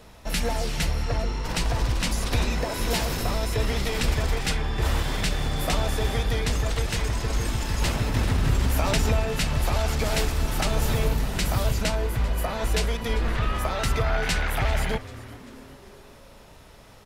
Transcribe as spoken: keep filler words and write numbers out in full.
Fast everything, fast guys, fast